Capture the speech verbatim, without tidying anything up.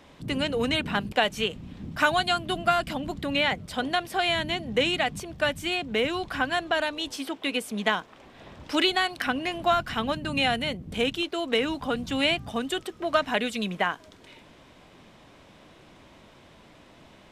등은 오늘 밤까지, 강원 영동과 경북 동해안, 전남 서해안은 내일 아침까지 매우 강한 바람이 지속되겠습니다. 불이 난 강릉과 강원 동해안은 대기도 매우 건조해 건조특보가 발효 중입니다.